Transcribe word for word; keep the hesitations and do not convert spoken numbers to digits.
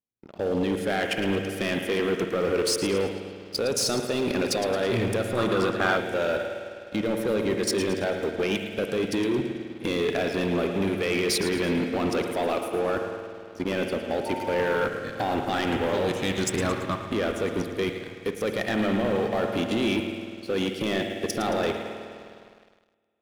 a whole new faction with the fan favorite, the Brotherhood of Steel. So that's something, and it's all right. It definitely doesn't have the, you don't feel like your decisions have the weight that they do, as in like New Vegas or even ones like Fallout four. Again, it's a multiplayer online world. It changes the outcome. Yeah, it's like this big, it's like an M M O R P G, so you can't, it's not like